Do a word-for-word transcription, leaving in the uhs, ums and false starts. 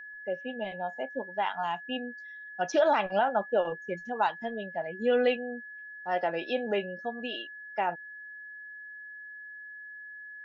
cái phim này nó sẽ thuộc dạng là phim nó chữa lành lắm, nó kiểu khiến cho bản thân mình cảm thấy healing và cảm thấy yên bình, không bị cảm